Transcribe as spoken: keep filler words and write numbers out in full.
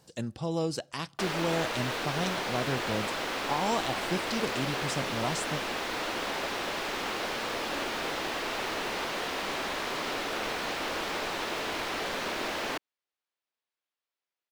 and polos, activewear, and fine leather goods, all at fifty to eighty percent less than...